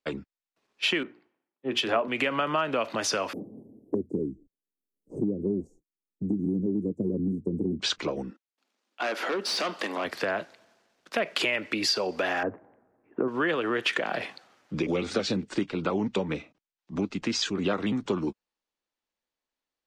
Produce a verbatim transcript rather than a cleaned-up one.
Shoot. It should help me get my mind off myself. Okay. Clone. I've heard something like that, but that can't be so bad. He's a really rich guy. The wealth doesn't trickle down to me, but it is surely to loot.